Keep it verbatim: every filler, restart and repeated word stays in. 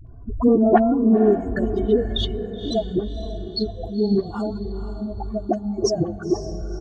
kuba mwirengagije inshingano zanyu zo kububaha no gufata neza abagabo